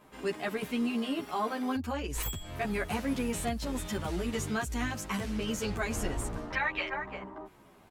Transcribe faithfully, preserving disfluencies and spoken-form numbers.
with everything you need all in one place. From your everyday essentials to the latest must-haves at amazing prices. Target. Target.